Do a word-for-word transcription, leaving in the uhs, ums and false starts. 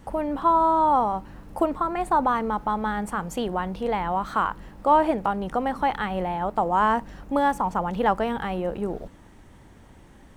คุณพ่อคุณพ่อไม่สบายมาประมาณ สามสี่ วันที่แล้วอะค่ะก็เห็นตอนนี้ก็ไม่ค่อยไอแล้วแต่ว่าเมื่อ สองสาม วันที่แล้วก็ยังไอเยอะอยู่